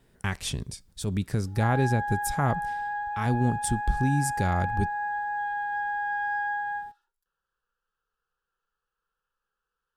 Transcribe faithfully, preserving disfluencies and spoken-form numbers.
actions. So because God is at the top, I want to please God with